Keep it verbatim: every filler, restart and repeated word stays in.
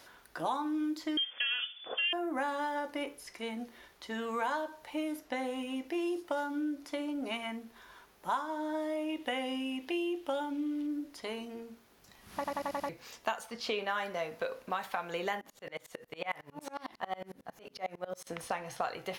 Gone to a rabbit skin to wrap his baby bunting in. Bye, baby bunting. That's the tune I know, but my family lengthen it at the end. Oh, right. And I think Jane Wilson sang a slightly different